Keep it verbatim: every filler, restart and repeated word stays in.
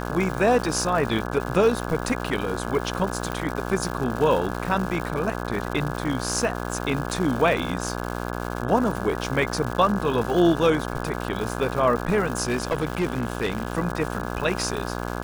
We there decided that those particulars which constitute the physical world can be collected into sets in two ways, one of which makes a bundle of all those particulars that are appearances of a given thing from different places.